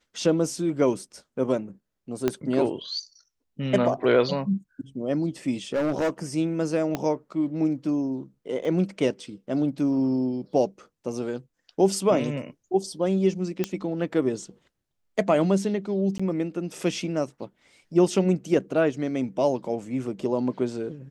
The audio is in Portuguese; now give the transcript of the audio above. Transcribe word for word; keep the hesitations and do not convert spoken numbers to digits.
Chama-se Ghost, a banda. Não sei se conhece. Ghost. Não, Epá, por acaso não. É muito fixe. É um rockzinho, mas é um rock muito... É, é muito catchy. É muito pop. Estás a ver? Ouve-se bem. Hum. Ouve-se bem e as músicas ficam na cabeça. Epá, é uma cena que eu ultimamente ando fascinado, pá. E eles são muito teatrais, mesmo em palco, ao vivo. Aquilo é uma coisa...